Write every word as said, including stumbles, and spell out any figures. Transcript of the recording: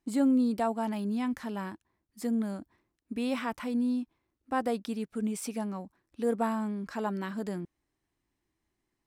जोंनि दावगानायनि आंखालआ जोंनो बे हाथाइनि बादायगिरिफोरनि सिगाङाव लोरबां खालामना होदों।